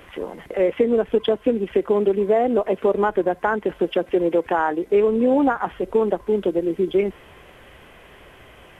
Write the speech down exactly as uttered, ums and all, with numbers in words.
Eh, essendo un'associazione di secondo livello è formata da tante associazioni locali e ognuna a seconda appunto delle esigenze